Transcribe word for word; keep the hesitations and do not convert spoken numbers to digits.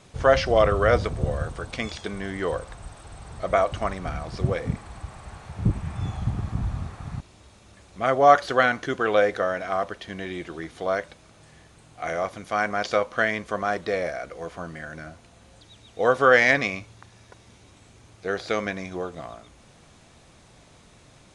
freshwater reservoir for Kingston, New York, about twenty miles away. My walks around Cooper Lake are an opportunity to reflect. I often find myself praying for my dad, or for Myrna, or for Annie. There are so many who are gone.